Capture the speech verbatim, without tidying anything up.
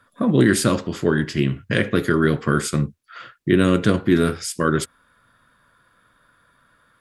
Humble yourself before your team. Act like a real person. You know, don't be the smartest